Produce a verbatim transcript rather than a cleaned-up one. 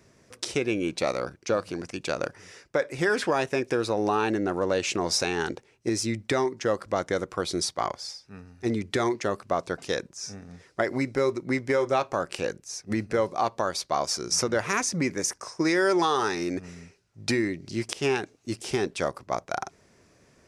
kidding each other, joking with each other. But here's where I think there's a line in the relational sand, is you don't joke about the other person's spouse, mm-hmm. and you don't joke about their kids, mm-hmm. right? We build, we build up our kids. We build up our spouses. So there has to be this clear line, mm-hmm. dude, you can't, you can't joke about that.